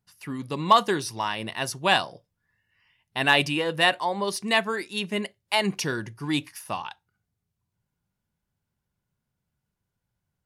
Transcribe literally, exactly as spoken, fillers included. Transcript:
through the mother's line as well, an idea that almost never even entered Greek thought.